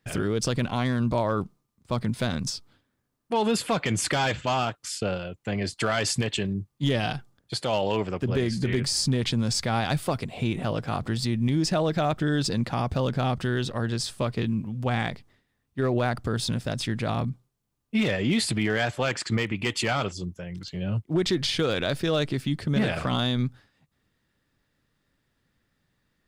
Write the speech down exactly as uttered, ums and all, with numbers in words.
through. It's like an iron bar fucking fence. Well, this fucking Sky Fox uh, thing is dry snitching. Yeah. Just all over the, the place, big, dude. The big snitch in the sky. I fucking hate helicopters, dude. News helicopters and cop helicopters are just fucking whack. You're a whack person if that's your job. Yeah, it used to be your athletics could maybe get you out of some things, you know? Which it should. I feel like if you commit yeah. a crime...